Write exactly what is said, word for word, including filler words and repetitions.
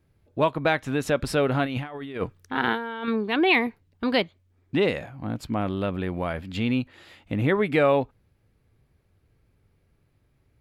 Welcome back to this episode, honey. How are you? Um, I'm there. I'm good. Yeah, well, that's my lovely wife, Jeannie. And here we go.